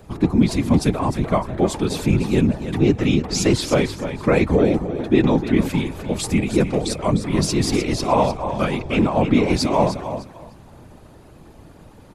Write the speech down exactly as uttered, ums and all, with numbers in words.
Die Kommissie van Suid-Afrika, posbus vier een twee drie ses vyf, Craig Hall twee nul twee vier of stuur die e-pos aan B C C S A by N A B S A.